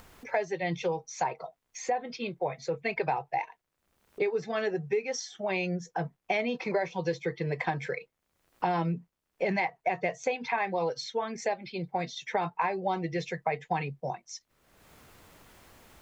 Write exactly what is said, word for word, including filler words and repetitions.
presidential cycle. seventeen points. So think about that. It was one of the biggest swings of any congressional district in the country. Um, and that at that same time, while it swung seventeen points to Trump, I won the district by twenty points.